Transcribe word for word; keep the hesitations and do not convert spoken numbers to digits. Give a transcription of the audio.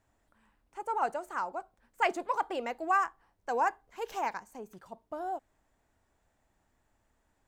ถ้าเจ้าบ่าวเจ้าสาวก็ใส่ชุดปกติไหมกูว่าแต่ว่าให้แขกอะใส่สีคอปเปอร์